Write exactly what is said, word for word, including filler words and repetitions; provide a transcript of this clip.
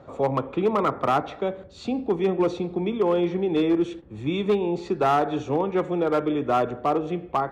A forma Clima na Prática, cinco vírgula cinco milhões de mineiros vivem em cidades onde a vulnerabilidade para os impactos